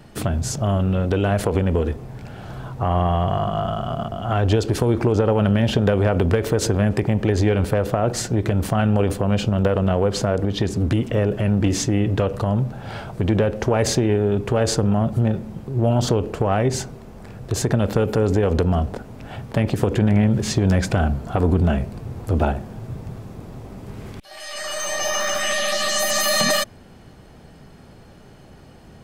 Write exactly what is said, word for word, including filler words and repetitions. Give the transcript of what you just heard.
influence on uh, the life of anybody. Uh, just before we close out, I want to mention that we have the breakfast event taking place here in Fairfax. You can find more information on that on our website, which is B L N B C dot com. We do that twice a, twice a month, once or twice, the second or third Thursday of the month. Thank you for tuning in. See you next time. Have a good night. Bye-bye.